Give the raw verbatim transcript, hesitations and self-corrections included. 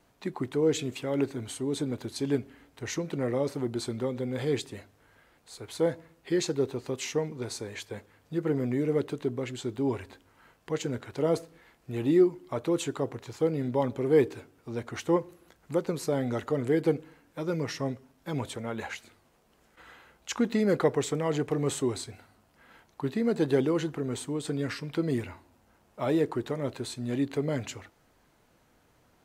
Ti kujtoheshin fjalët e mësuesit me të cilin të shumtë në rasteve bisëndonte në heshtje, sepse heshtja do të thotë shumë dhe se ishte një prej mënyrave të të bashkëbiseduarit, por që në këtë rast njeriu ato që ka për të thënë i mban për vete dhe kështu vetëm sa e ngarkon veten edhe më shumë emocionalisht. Ç'kujtime ka personazhi për mësuesin? Kujtimet e djaloshit për mësuesin janë shumë të mira. Ai e kujton atë si njeri të mençur,